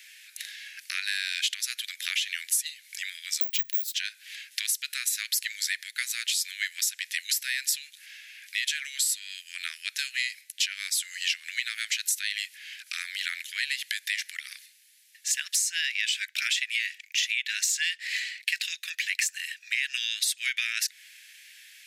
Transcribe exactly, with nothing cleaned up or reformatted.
Ale što za tu prašenjovci nemohli zvčipnúť, že? To spýta Serbský muzej pokazať z novej osobitej ustajencu. Nedželu so na hotery, včera sú již novinárja predstavili a Milan Grojlich by tež podľa. Serbsce je však prašenje čeda se, ketro kompleksne, meno, svojba,